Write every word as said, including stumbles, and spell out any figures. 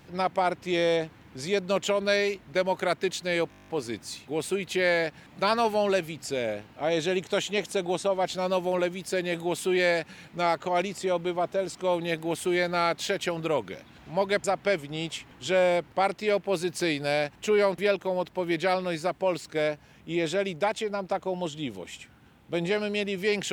na partię zjednoczonej, demokratycznej opozycji. Głosujcie na Nową Lewicę, a jeżeli ktoś nie chce głosować na Nową Lewicę, niech głosuje na Koalicję Obywatelską, niech głosuje na Trzecią Drogę. Mogę zapewnić, że partie opozycyjne czują wielką odpowiedzialność za Polskę i jeżeli dacie nam taką możliwość, będziemy mieli większą